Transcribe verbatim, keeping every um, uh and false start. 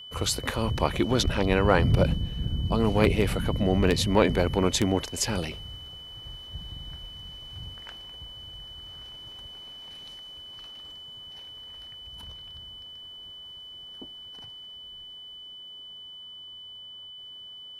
across the car park. It wasn't hanging around, but I'm going to wait here for a couple more minutes. We might be able to add one or two more to the tally.